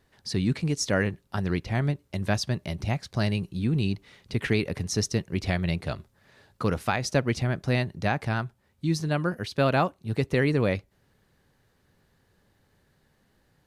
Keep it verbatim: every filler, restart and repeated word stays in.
so you can get started on the retirement, investment, and tax planning you need to create a consistent retirement income. Go to five step retirement plan dot com, use the number or spell it out. You'll get there either way.